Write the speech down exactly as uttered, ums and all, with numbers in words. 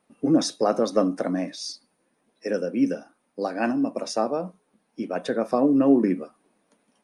Unes plates d'entremès. Era de vida, la gana m'apressava i vaig agafar una oliva.